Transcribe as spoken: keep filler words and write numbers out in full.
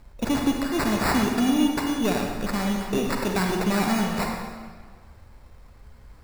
It is because I see only, yes, because it's the damage my eyes.